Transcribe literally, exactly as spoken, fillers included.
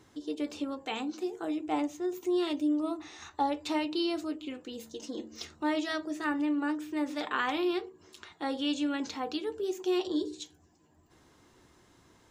ये जो थे वो पेन थे, और जो पेंसिल्स थी आई थिंक वो थर्टी या फोर्टी रुपीज़ की थी। और जो आपको सामने मग्स नज़र आ रहे हैं ये जी वन थर्टी रुपीज़ के हैं ईच।